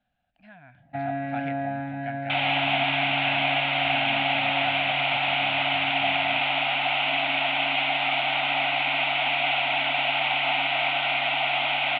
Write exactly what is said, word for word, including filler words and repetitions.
สาเหตุของของการการ